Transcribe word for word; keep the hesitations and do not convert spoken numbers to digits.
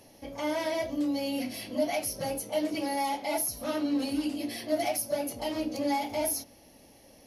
At me, never expect anything less from me. Never expect anything less.